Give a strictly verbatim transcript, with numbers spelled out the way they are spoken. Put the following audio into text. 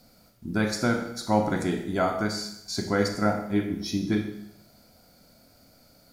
Dexter scopre che Yates sequestra e uccide